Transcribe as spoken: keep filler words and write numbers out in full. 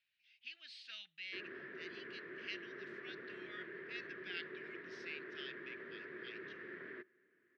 He was so big that he could handle the front door and the back door at the same time, Big Mike, mind you.